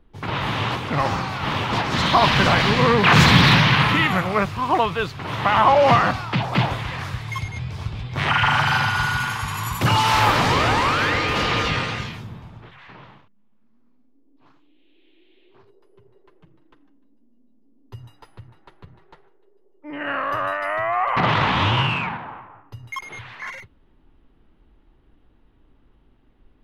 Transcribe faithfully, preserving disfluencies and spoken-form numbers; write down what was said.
Oh, how could I lose, even with all of this power?